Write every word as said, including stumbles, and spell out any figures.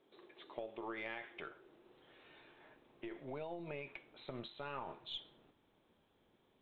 It's called the reactor. It will make some sounds.